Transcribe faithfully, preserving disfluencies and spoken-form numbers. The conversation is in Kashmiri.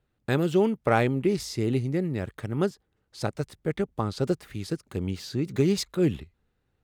ایمیزون پرائم ڈے سیلہِ ہٕنٛدین نرخن منٛز سَتتَھ پیٹھٕ پنژسَتتھ فی صد کمی سۭتۍ گٔیۍ أسۍ کٔلۍ